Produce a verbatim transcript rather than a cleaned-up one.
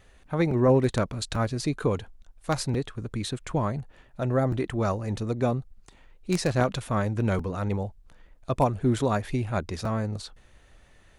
Having rolled it up as tight as he could, fastened it with a piece of twine, and rammed it well into the gun, he set out to find the noble animal, upon whose life he had designs.